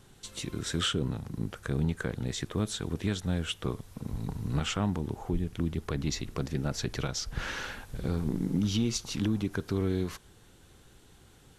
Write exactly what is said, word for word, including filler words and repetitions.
Совершенно такая уникальная ситуация. Вот я знаю, что на Шамбалу ходят люди по десять, по двенадцать раз. Есть люди, которые